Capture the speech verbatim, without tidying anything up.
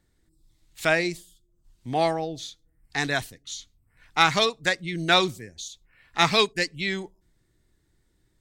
faith, morals, and ethics. I hope that you know this. I hope that you